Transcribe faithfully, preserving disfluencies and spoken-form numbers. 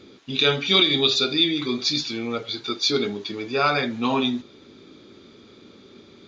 I campioni dimostrativi consistono in una presentazione multimediale non interattiva.